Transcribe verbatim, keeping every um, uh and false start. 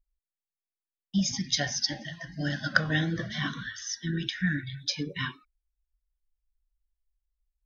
He suggested that the boy look around the palace and return in two hours.